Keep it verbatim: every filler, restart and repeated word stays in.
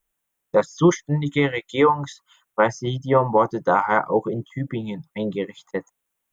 Das zuständige Regierungspräsidium wurde daher auch in Tübingen eingerichtet.